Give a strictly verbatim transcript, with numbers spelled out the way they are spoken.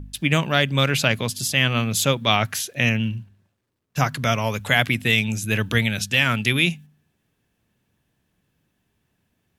We don't ride motorcycles to stand on a soapbox and talk about all the crappy things that are bringing us down, do we?